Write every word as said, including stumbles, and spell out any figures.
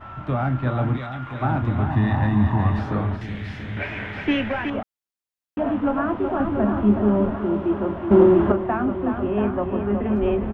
Anche al lavoro diplomatico che è in corso. Sì, guarda. Il diplomatico è partito subito, soltanto che dopo due o tre mesi